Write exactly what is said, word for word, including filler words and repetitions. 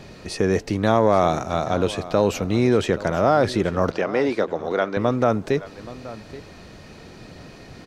se destinaba a, a los Estados Unidos y a Canadá, es decir, a Norteamérica como gran demandante,